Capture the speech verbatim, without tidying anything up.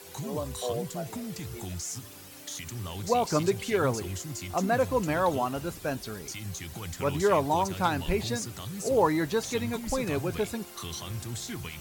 Welcome to Curaleaf, a medical marijuana dispensary. Whether you're a long-time patient or you're just getting acquainted with this